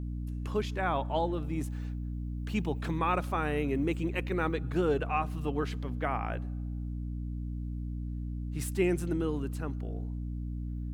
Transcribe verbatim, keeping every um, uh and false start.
pushed out all of these people commodifying and making economic good off of the worship of God. He stands in the middle of the temple